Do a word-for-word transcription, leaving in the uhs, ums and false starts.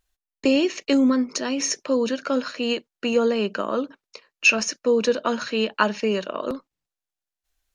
Beth yw mantais powdr golchi biolegol dros bowdr olchi arferol?